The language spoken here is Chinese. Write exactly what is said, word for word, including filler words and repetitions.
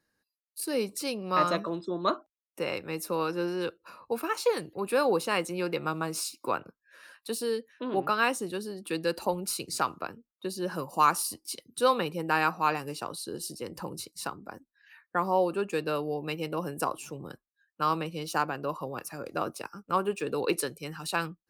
最近还在吗？工作吗？对，没错，就是我发现，我觉得我现在已经有点慢慢习惯了。就是我嗯，刚开始就是觉得通勤上班就是很花时间，就是我每天大概花两个小时的时间通勤上班，然后我就觉得我每天都很早出门，然后每天下班都很晚才回到家，然后就觉得我一整天好像